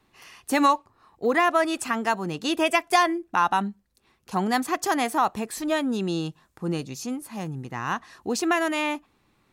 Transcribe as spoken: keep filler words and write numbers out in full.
제목 오라버니 장가 보내기 대작전 마밤. 경남 사천에서 백수년님이 보내주신 사연입니다. 오십만 원의